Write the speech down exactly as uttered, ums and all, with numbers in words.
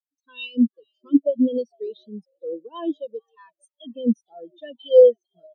times the Trump administration's barrage of attacks against our judges, our